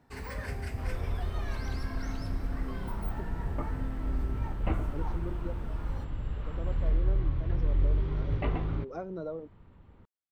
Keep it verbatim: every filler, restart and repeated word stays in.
تعتبر تقريبا تاني صغيرة واغنى دولة.